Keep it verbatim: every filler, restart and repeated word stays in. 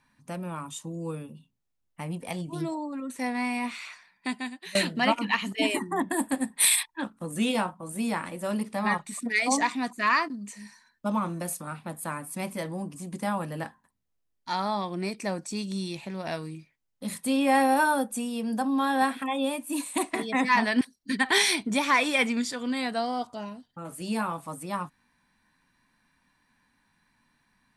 تامر عاشور، حبيب قلبي. قولوا له سماح. ملك بالظبط. الأحزان. فظيع فظيع، عايزه اقول لك تامر ما عاشور بتسمعيش أصلاً. أحمد سعد؟ طبعا بسمع احمد سعد، سمعتي الالبوم الجديد بتاعه ولا لا؟ اه، أغنية لو تيجي حلوة قوي. اختياراتي مدمره حياتي. هي فعلا. دي حقيقة، دي مش أغنية، ده واقع. فظيعه فظيعه.